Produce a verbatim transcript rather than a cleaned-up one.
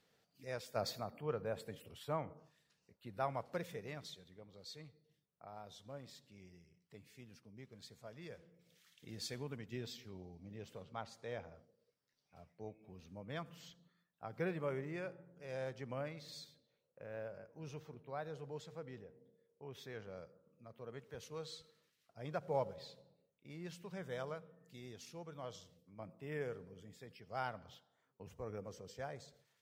esta assinatura desta instrução, que dá uma preferência, digamos assim, às mães que têm filhos com microencefalia, e segundo me disse o ministro Osmar Terra há poucos momentos, a grande maioria é de mães é, usufrutuárias do Bolsa Família, ou seja, naturalmente pessoas ainda pobres. E isto revela que, sobre nós mantermos, incentivarmos os programas sociais,